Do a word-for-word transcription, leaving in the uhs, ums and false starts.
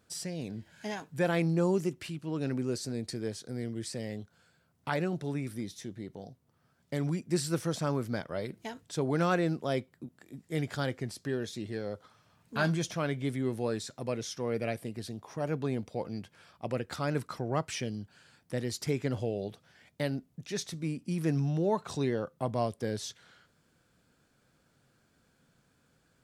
insane I know. that I know that people are going to be listening to this and they're going to be saying, I don't believe these two people. And we this is the first time we've met, right? Yeah. So we're not in like any kind of conspiracy here. No. I'm just trying to give you a voice about a story that I think is incredibly important, about a kind of corruption that has taken hold. And just to be even more clear about this,